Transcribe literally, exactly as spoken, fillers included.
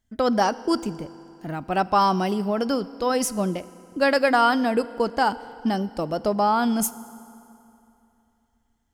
ಆಟೋದಾಗ ಕೂತಿದ್ದೆ. ರಪರಪ ಮಳಿ ಹೊಡೆದು ತೋಯಿಸ್ಕೊಂಡೆ. ಗಡಗಡ ನಡುಕ್ಕೋತ ನಂಗೆ ತೊಬ ತೊಬ ಅನ್ನಿಸ್ತು.